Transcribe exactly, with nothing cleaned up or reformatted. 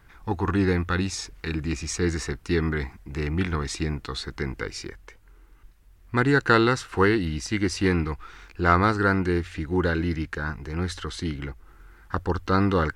ocurrida en París el dieciséis de septiembre de mil novecientos setenta y siete. María Callas fue y sigue siendo la más grande figura lírica de nuestro siglo, aportando al